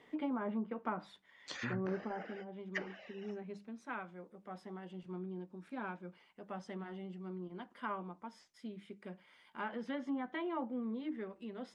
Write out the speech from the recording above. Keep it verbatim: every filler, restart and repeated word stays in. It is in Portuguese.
a imagem que eu passo. Então, eu passo a imagem de uma menina responsável, eu passo a imagem de uma menina confiável, eu passo a imagem de uma menina calma, pacífica, às vezes até em algum nível inocente.